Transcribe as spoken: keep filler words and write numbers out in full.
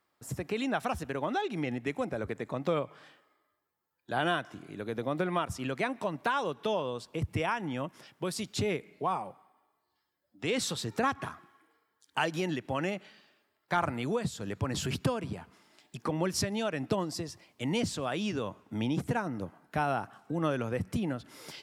Qué linda frase, pero cuando alguien viene y te cuenta lo que te contó la Nati y lo que te contó el Marci y lo que han contado todos este año, vos decís, che, wow, de eso se trata. Alguien le pone carne y hueso, le pone su historia. Y como el Señor entonces en eso ha ido ministrando cada uno de los destinos.